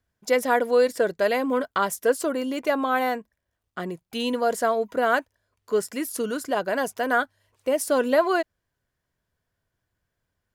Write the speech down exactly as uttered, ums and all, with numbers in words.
जें झाड वयर सरतलें म्हूण आस्तच सोडिल्ली त्या माळ्यान, आनी तीन वर्सां उपरांत कसलीच सुलूस लागनासतना तें सरलें वयर.